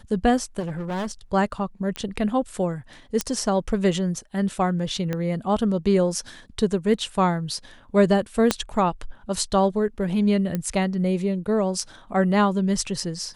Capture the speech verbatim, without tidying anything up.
The best that a harassed Black Hawk merchant can hope for is to sell provisions and farm machinery and automobiles to the rich farms, where that first crop of stalwart Bohemian and Scandinavian girls are now the mistresses.